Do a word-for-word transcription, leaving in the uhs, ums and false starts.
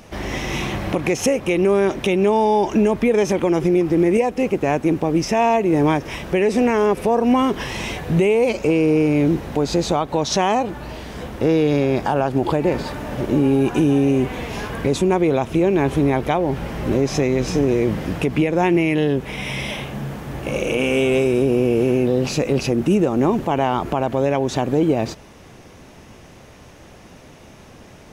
Porque sé que no, que no, no pierdes el conocimiento inmediato y que te da tiempo a avisar y demás, pero es una forma de, eh, pues eso, acosar eh, a las mujeres y, y es una violación al fin y al cabo, es, es eh, que pierdan el, el, el sentido, ¿no? para, para poder abusar de ellas.